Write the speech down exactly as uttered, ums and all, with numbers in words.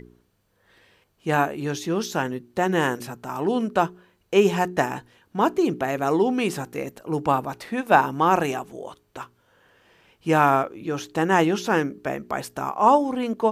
Ja jos jossain nyt tänään sataa lunta, ei hätää. Matin päivän lumisateet lupaavat hyvää marjavuotta. Ja jos tänään jossain päin paistaa aurinko,